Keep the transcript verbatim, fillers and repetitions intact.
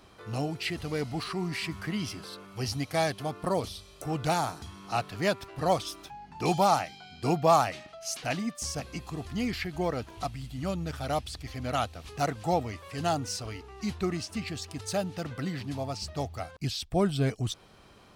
Но учитывая бушующий кризис, возникает вопрос: куда? Ответ прост. Дубай. Дубай. Столица и крупнейший город Объединенных Арабских Эмиратов, торговый, финансовый и туристический центр Ближнего Востока. Используя